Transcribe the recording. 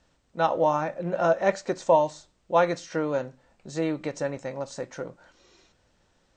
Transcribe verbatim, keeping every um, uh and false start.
not y. Uh, x gets false, y gets true, and z gets anything. Let's say true.